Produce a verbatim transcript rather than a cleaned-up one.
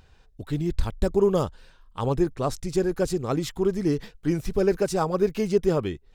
ওকে নিয়ে ঠাট্টা কোরো না। আমাদের ক্লাস টিচারের কাছে নালিশ করে দিলে প্রিন্সিপালের কাছে আমাদেরকেই যেতে হবে।